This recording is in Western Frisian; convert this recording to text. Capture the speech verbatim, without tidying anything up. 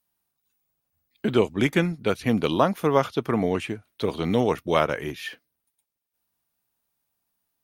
It docht bliken dat him de lang ferwachte promoosje troch de noas boarre is.